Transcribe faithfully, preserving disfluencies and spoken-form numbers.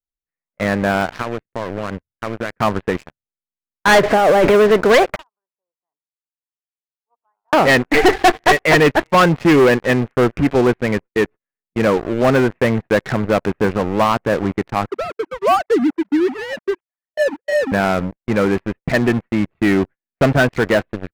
And uh, how was part one? How was that conversation? I felt like it was a great conversation. Oh. And and it's fun too. And and for people listening, it's it's you know one of the things that comes up is there's a lot that we could talk about. There's a lot that you could do. And, um, you know, there's this tendency to sometimes for guests to just